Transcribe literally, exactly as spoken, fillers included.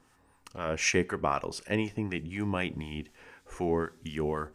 uh, shaker bottles, anything that you might need for your